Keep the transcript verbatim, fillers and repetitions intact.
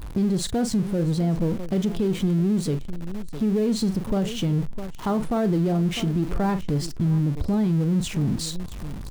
In discussing, for example, education in music, he raises the question how far the young should be practiced in the playing of instruments.